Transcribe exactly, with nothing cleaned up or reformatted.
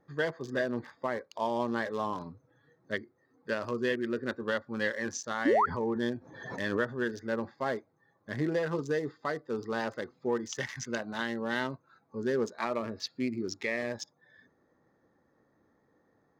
ref was letting them fight all night long. Like the Jose be looking at the ref when they're inside holding, and the referee just let them fight. And he let Jose fight those last like forty seconds of that nine round. Jose was out on his feet. He was gassed.